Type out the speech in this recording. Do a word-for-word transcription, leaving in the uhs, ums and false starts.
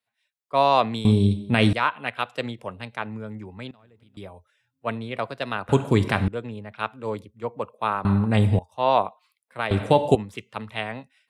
ก็มีนัยยะนะครับจะมีผลทางการเมืองอยู่ไม่น้อยเลยทีเดียววันนี้เราก็จะมาพูดคุยกันเรื่องนี้นะครับโดยหยิบยกบทความในหัวข้อใครควบคุมสิทธิทำแท้ง